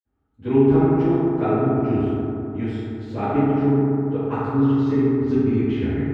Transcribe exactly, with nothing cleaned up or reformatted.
دھروتھم چھُ کلمُک جُز یُس ثابت چھُ تہٕ اتھ منٛز چھِ صرف زٕ بیٖٹ شٲمِل۔